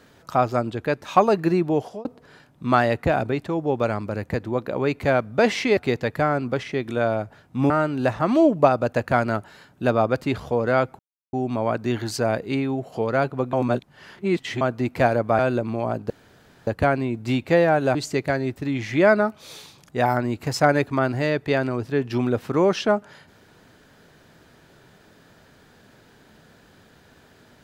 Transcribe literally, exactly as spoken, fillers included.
قازانجەکەت هەڵەگری بۆ خۆت مایەکە ئەبەیتەوە بۆ بەرامبەرەکەت وەک ئەوەی کە بەشێکێتەکان بەشێک لە مان لە هەموو بابەتەکانە لە بابەتی خۆراک و مەوادی غذایی و خۆراک بەگەڵمەل هیچ مادی کارەبایە لە موادەکانی دیکەیە لە ویستەکانی تری ژیانە یعنی کەسانێکمان هەیە پێیانەوترێت جوملە فرۆشە